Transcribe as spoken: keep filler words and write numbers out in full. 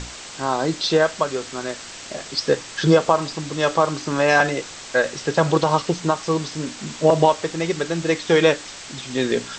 Ha, hiç şey yapma diyorsun hani e, işte şunu yapar mısın bunu yapar mısın veya yani e, işte sen burada haklısın haksız mısın o muhabbetine girmeden direkt söyle düşünce diyor.